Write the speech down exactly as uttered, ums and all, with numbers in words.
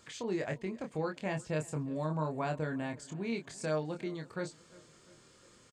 Actually, I think the forecast has some warmer weather next week, so look in your crystal